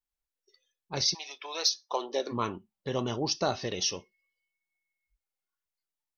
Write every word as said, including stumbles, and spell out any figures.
Hay similitudes con Dead Man, pero me gusta hacer eso.